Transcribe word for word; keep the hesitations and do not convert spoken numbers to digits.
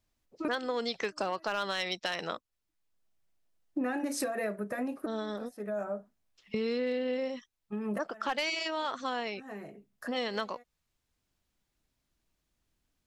何のお肉かわからないみたいな。なんでしょう、あれは豚肉なのかうん。しら。へえ。うん、だなんかカから、レーは、はい。はい。カねえ、なんかレー、